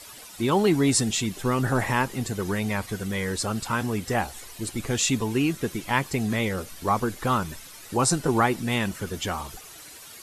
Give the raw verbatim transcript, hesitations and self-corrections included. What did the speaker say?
The only reason she'd thrown her hat into the ring after the mayor's untimely death was because she believed that the acting mayor, Robert Gunn, wasn't the right man for the job.